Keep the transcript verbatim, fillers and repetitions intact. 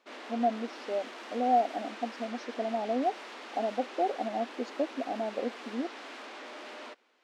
هما مش اللي هو انا محدش هيمشي كلامه عليا، انا بكبر، انا معرفتش طفل، انا بقيت كبير.